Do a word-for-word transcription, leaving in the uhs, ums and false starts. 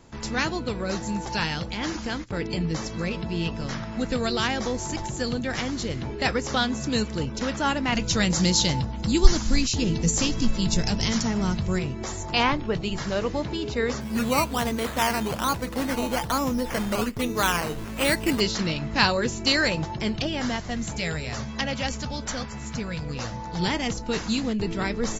Travel the roads in style and comfort in this great vehicle with a reliable six-cylinder engine that responds smoothly to its automatic transmission. You will appreciate the safety feature of anti-lock brakes. And with these notable features, you won't want to miss out on the opportunity to own this amazing ride. Air conditioning, power steering, an A M F M stereo, an adjustable tilt steering wheel. Let us put you in the driver's